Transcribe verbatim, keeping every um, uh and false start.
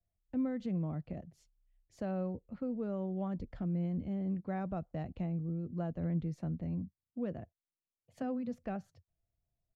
emerging markets. So who will want to come in and grab up that kangaroo leather and do something with it? So we discussed